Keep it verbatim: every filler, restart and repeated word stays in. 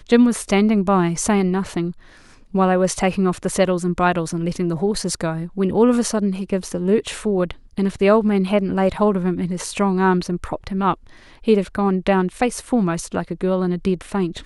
Jim was standing by, saying nothing, while I was taking off the saddles and bridles and letting the horses go, when all of a sudden he gives the lurch forward, and if the old man hadn't laid hold of him in his strong arms and propped him up, he'd have gone down face foremost like a girl in a dead faint.